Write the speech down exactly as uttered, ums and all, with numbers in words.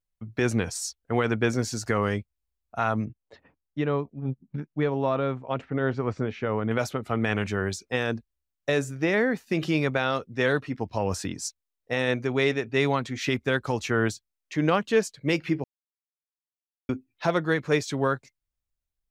business and where the business is going. Um, you know, we have a lot of entrepreneurs that listen to the show and investment fund managers. And as they're thinking about their people policies and the way that they want to shape their cultures to not just make people have a great place to work,